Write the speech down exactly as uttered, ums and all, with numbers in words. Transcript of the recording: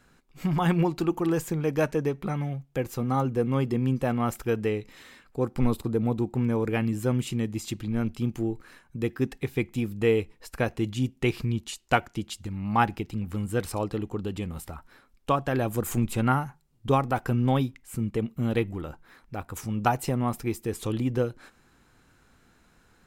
Mai mult lucrurile sunt legate de planul personal, de noi, de mintea noastră, de corpul nostru, de modul cum ne organizăm și ne disciplinăm timpul, decât efectiv de strategii, tehnici, tactici de marketing, vânzări sau alte lucruri de genul ăsta. Toate alea vor funcționa doar dacă noi suntem în regulă, dacă fundația noastră este solidă,